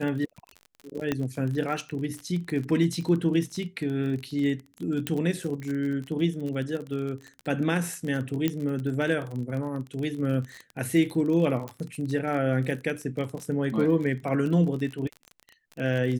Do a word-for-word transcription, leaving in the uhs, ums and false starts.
fait un virage, ouais, ils ont fait un virage touristique, euh, politico-touristique euh, qui est euh, tourné sur du tourisme, on va dire, de, pas de masse, mais un tourisme de valeur, vraiment un tourisme assez écolo. Alors, tu me diras, un quatre-quatre, c'est pas forcément écolo, ouais. mais par le nombre des touristes, euh, ils